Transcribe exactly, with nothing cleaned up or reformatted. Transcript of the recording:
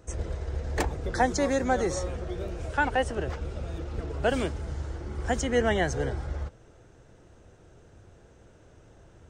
Qancha bermadingiz? Qani qaysi biri? bir ming. Qancha bermagansiz buni?